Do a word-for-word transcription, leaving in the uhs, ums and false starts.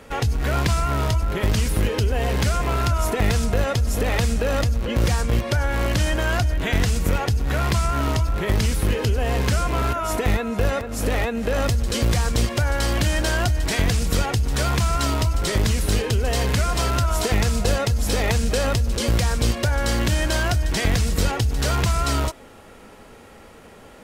Come on, can you feel it? Come on, stand up, stand up. You got me burning up. Hands up, come on, can you feel it? Come on, stand up, stand up. You got me burning up. Hands up, come on, can you feel it? Come on, stand up, stand up. You got me burning up. Hands up, come on.